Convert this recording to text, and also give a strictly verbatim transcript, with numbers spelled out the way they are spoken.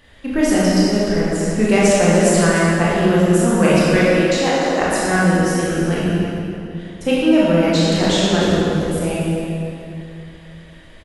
He presented to the prince, who guessed by this time that he was in some way to break the enchantment that surrounded the sleeping lady. Taking the branch, he touched her lightly with his hand.